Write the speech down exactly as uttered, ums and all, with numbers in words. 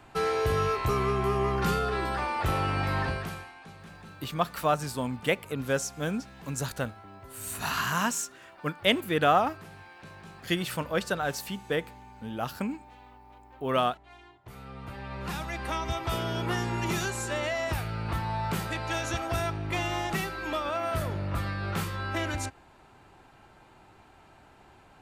Ich mache quasi so ein Gag-Investment und sag dann, was? Und entweder kriege ich von euch dann als Feedback ein Lachen oder